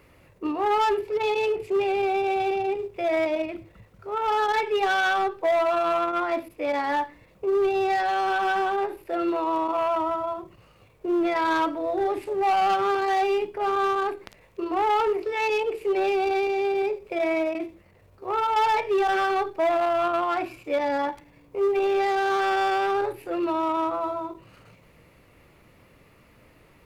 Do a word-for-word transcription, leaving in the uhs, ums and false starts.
Mondslingsmyntet, grådiga påse, mer små. Nabosvajkas, mondslingsmyntet, grådiga påse, mer små.